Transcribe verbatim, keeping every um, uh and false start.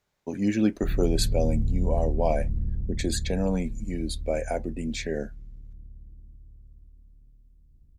People usually prefer the spelling U R Y, which is generally used by Aberdeenshire.